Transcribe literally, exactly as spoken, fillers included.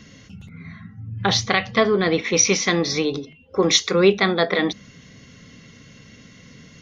Es tracta d'un edifici senzill, construït en la transició.